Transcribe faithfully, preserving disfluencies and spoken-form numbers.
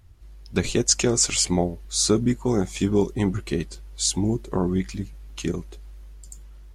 The head scales are small, subequal and feeble imbricate, smooth or weakly keeled.